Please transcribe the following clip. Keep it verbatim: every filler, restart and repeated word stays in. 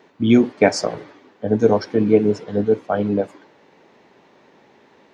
Beau Casson, another Australian, is another fine left.